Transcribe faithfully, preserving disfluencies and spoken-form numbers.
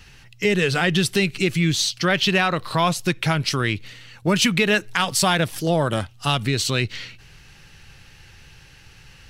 It is. I just think if you stretch it out across the country, once you get it outside of Florida, obviously,